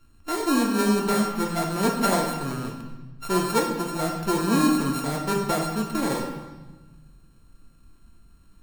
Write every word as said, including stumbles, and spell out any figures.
As o menino dançou na outra altura, pois outros nasceram antes da verdade que é.